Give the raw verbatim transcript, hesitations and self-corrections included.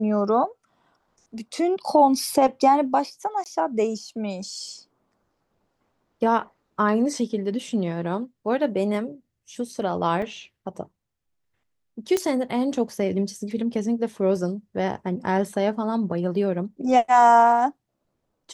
düşünüyorum. Bütün konsept yani baştan aşağı değişmiş. Ya aynı şekilde düşünüyorum. Bu arada benim şu sıralar hatta iki üç senedir en çok sevdiğim çizgi film kesinlikle Frozen ve hani Elsa'ya falan bayılıyorum. Ya